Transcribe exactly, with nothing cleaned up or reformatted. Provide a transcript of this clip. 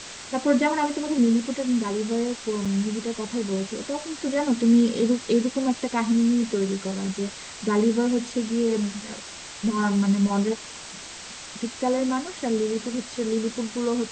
তারপর যেমন আমি তোমাকে লিলিপুটের গালিবয়ের মুভিটার কথাই বলেছি, এটাও কিন্তু জানো তুমি এরু- এরকম একটা কাহিনী নিয়ে তৈরি করা, যে গালিবয় হচ্ছে গিয়ে আহ, মানে মডার্ন কালের মানুষ, আর লিলিপুট হচ্ছে লিলিপুট গুলো